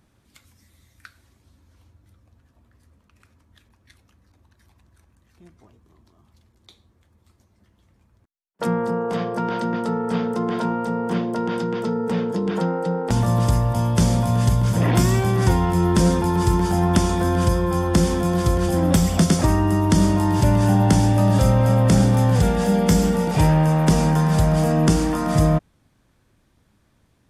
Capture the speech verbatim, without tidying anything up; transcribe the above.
Qué bueno.